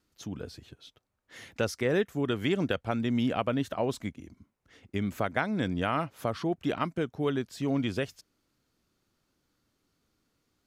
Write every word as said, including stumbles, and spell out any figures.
zulässig ist. Das Geld wurde während der Pandemie aber nicht ausgegeben. Im vergangenen Jahr verschob die Ampelkoalition die sechzehn